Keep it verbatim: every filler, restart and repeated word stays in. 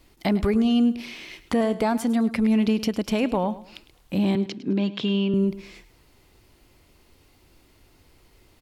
and bringing the Down syndrome community to the table and making